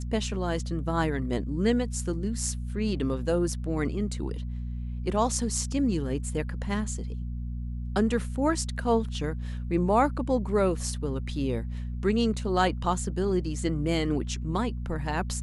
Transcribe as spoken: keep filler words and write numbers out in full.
specialized environment limits the loose freedom of those born into it, it also stimulates their capacity. Under forced culture, remarkable growths will appear, bringing to light possibilities in men which might, perhaps,